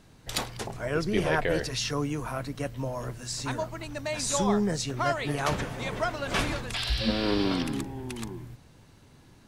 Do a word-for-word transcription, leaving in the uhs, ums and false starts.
I'll be, be happy like to show you how to get more of the serum. I'm opening the main as door. Soon as you Hurry. let me out of it. The adrenaline field is...